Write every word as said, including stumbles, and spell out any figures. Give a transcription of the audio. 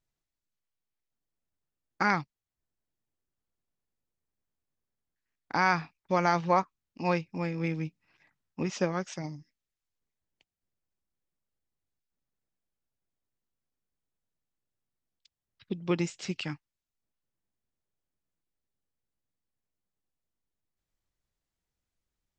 Ah, ah, pour la voix. Oui, oui, oui, oui. Oui, c'est vrai que ça. Footballistique.